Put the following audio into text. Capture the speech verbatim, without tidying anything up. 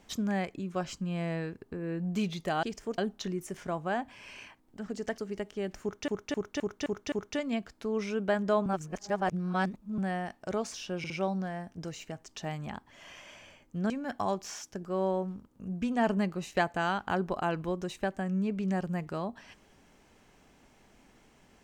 i właśnie y, digital, czyli cyfrowe. Chodzi o takich i takie twórczy, twórczy, twórczy, twórczy, twórczynie, którzy będą nawiązywać rozszerzone doświadczenia. No idziemy od tego binarnego świata albo albo do świata niebinarnego.